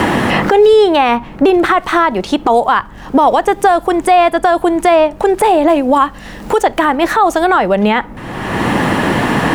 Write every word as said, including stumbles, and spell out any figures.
ก็นี่ไงดินพาดพาดอยู่ที่โต๊ะอะบอกว่าจะเจอคุณเจจะเจอคุณเจคุณเจอะไรวะผู้จัดการไม่เข้าซะหน่อยวันเนี้ย